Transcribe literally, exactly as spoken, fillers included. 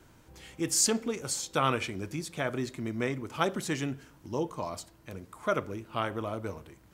It's simply astonishing that these cavities can be made with high precision, low cost, and incredibly high reliability.